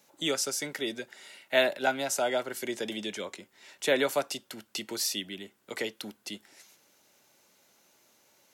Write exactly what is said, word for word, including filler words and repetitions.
Io Assassin's Creed è la mia saga preferita di videogiochi. Cioè, li ho fatti tutti possibili, ok? Tutti.